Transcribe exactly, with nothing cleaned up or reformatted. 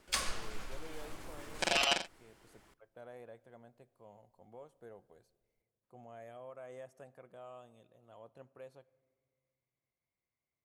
Eh, yo le había dicho a ella que pues, se contactara directamente con, con vos, pero pues como ella ahora ella está encargada en, el- en la otra empresa